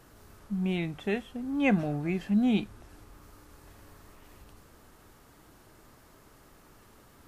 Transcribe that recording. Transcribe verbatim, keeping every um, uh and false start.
Milczysz, nie mówisz nic.